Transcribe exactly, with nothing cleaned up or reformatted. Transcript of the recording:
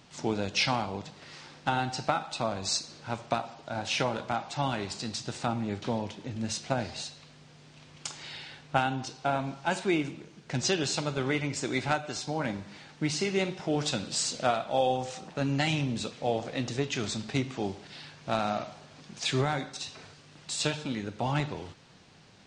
for their child, and to baptise, have bap- uh, Charlotte baptised into the family of God in this place. And um, as we consider some of the readings that we've had this morning, we see the importance uh, of the names of individuals and people uh, throughout, certainly the Bible.